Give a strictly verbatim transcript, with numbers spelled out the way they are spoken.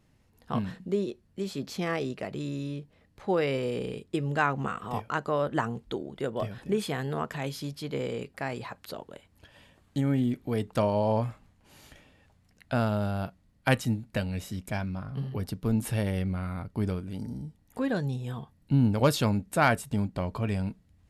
好、嗯哦，你你是请伊甲你配音乐嘛？吼，啊个朗读对无？你是安怎开始即个甲伊合作的？因为画图，呃，爱真长的时间嘛，画、嗯、一本册嘛，几落年。几落年哦？嗯，我上早一张图可能